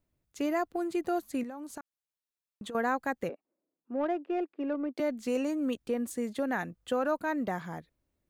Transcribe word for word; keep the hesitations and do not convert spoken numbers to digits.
ᱪᱮᱨᱟᱯᱩᱧᱡᱤ ᱫᱚ ᱥᱤᱞᱚᱝ ᱥᱟᱣ ᱡᱚᱲᱟᱣ ᱠᱟᱛᱮ ᱢᱚᱲᱮᱜᱮᱞ ᱠᱤᱞᱳᱢᱤᱴᱟᱨ ᱡᱮᱞᱮᱧ ᱢᱤᱫᱴᱟᱝ ᱥᱤᱨᱡᱚᱱᱟᱱ ᱪᱚᱨᱚᱠᱟᱱ ᱰᱟᱦᱟᱨ ᱾